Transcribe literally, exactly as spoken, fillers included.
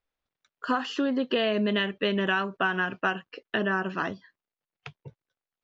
Collwyd y gêm yn erbyn yr Alban ar Barc yr Arfau.